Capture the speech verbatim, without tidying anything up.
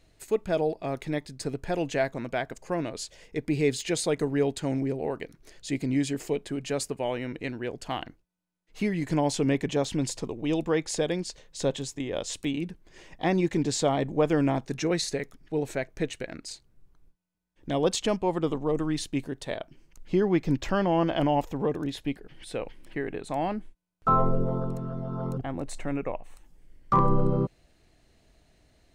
foot pedal uh, connected to the pedal jack on the back of Kronos. It behaves just like a real tone wheel organ, so you can use your foot to adjust the volume in real time. Here you can also make adjustments to the wheel brake settings, such as the uh, speed, and you can decide whether or not the joystick will affect pitch bends. Now let's jump over to the rotary speaker tab. Here we can turn on and off the rotary speaker. So here it is on, and let's turn it off.